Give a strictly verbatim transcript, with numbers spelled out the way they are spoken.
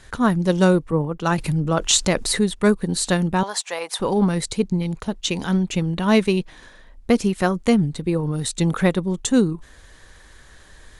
climbed the low, broad, lichen-blotched steps whose broken stone balustrades were almost hidden in clutching, untrimmed ivy, Betty felt them to be almost incredible too.